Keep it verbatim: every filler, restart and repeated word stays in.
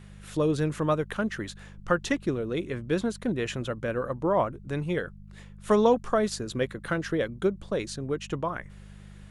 flows in from other countries, particularly if business conditions are better abroad than here. For low prices make a country a good place in which to buy.